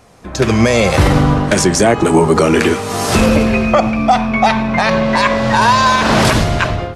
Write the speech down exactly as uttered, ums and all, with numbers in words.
To the man. That's exactly what we're gonna do.